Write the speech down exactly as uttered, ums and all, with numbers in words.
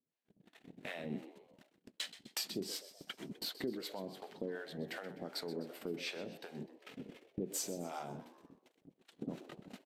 And just, just good, responsible players, and we're turning pucks over in the first shift. And it's, uh,